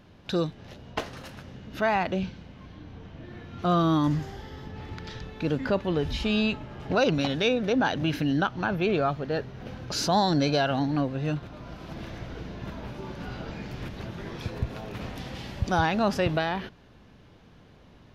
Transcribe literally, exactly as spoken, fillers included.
to Friday. Um, get a couple of cheap. Wait a minute, they they might be finna knock my video off with that song they got on over here. No, I ain't gonna say bye.